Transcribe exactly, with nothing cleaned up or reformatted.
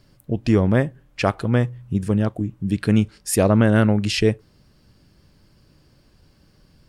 Отиваме, чакаме, идва някой, вика ни, сядаме на едно гише.